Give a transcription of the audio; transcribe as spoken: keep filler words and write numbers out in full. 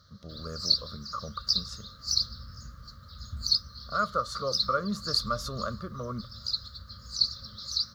level of incompetency. After Scott Brown's dismissal and put my own